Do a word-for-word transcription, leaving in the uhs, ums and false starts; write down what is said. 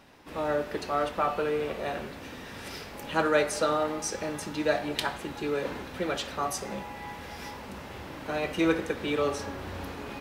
our guitars properly and how to write songs, and to do that you have to do it pretty much constantly. Uh, if you look at the Beatles,